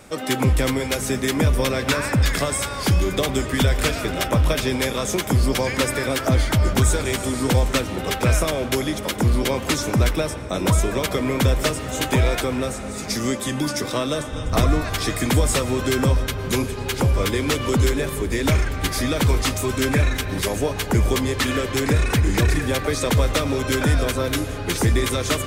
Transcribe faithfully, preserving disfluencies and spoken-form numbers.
T'es bon qu'à menacer des merdes devant la glace. Trace, je suis dedans depuis la crèche. Fais d'un papera génération, toujours en place, terrain de hache. Le bosseur est toujours en place. Je me classe en bolide, je pars toujours en prise, fond de la classe. Un insolent comme l'onde d'Atlas, sur terrain comme l'as. Si tu veux qu'il bouge, tu ralasses. Allô, j'ai qu'une voix, ça vaut de l'or. Donc, j'envoie les mots de Baudelaire, faut des larmes. Je suis là quand il te faut de l'air. Où j'envoie le premier pilote de l'air. Le Yankee vient pêche sa pâte à modeler dans un lit. Mais je fais des achats.